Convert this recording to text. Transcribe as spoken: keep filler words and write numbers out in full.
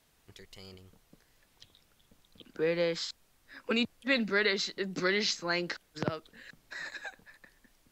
entertaining. British. When you type in British, British slang comes up.